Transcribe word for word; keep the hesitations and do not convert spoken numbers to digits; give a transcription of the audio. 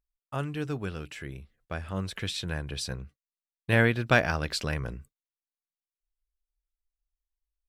Under the Willow Tree by Hans Christian Andersen. Narrated by Alex Lehman.